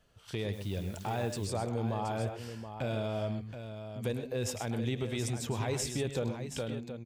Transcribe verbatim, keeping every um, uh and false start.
reagieren. Also sagen wir mal, ähm, wenn es einem Lebewesen zu heiß wird, dann, dann